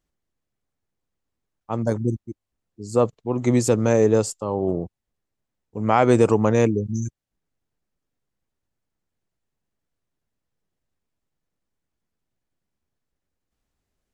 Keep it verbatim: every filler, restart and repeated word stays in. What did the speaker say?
عندك برج، بالظبط برج بيزا المائل يا اسطى و... والمعابد الرومانيه اللي هناك.